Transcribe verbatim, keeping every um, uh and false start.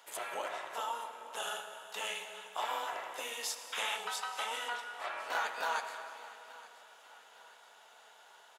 What? All the day, all these games and knock knock.